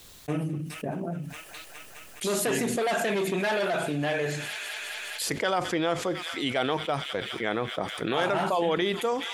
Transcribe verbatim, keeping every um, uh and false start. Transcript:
No sé sí. si fue la semifinal o la final. Es... Sí que la final fue y ganó Casper, y ganó Casper. No Ajá, era el favorito. Sí.